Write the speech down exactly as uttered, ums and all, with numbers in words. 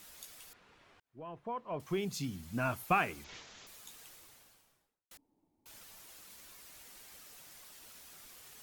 One fourth of twenty na five.